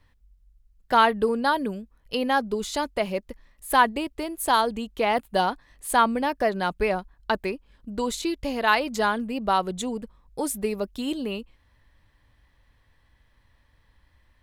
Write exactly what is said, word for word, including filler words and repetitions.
Cardano ਨੂੰ ਇਨ੍ਹਾਂ ਦੋਸ਼ਾਂ ਤਹਿਤ ਸਾਢੇ ਤਿੰਨ ਸਾਲ ਦੀ ਕੈਦ ਦਾ ਸਾਹਮਣਾ ਕਰਨਾ ਪਿਆ ਅਤੇ ਦੋਸ਼ੀ ਠਹਿਰਾਏ ਜਾਣ ਦੇ ਬਾਵਜੂਦ ਉਸ ਦੇ ਵਕੀਲ ਨੇ